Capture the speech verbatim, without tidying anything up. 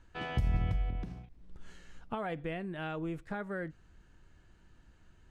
All right, Ben, uh, we've covered